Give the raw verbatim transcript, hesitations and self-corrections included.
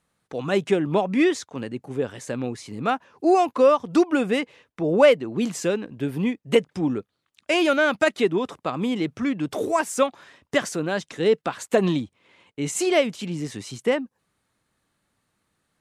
pour Michael Morbius, qu'on a découvert récemment au cinéma, ou encore W pour Wade Wilson, devenu Deadpool. Et il y en a un paquet d'autres parmi les plus de trois cents personnages créés par Stan Lee. Et s'il a utilisé ce système,